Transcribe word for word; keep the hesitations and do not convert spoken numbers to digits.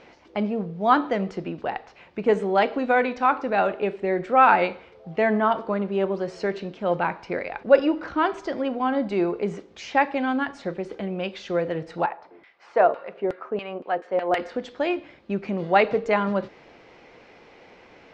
And you want them to be wet because, like we've already talked about, if they're dry, they're not going to be able to search and kill bacteria. What you constantly want to do is check in on that surface and make sure that it's wet. So if you're cleaning, let's say, a light switch plate, you can wipe it down with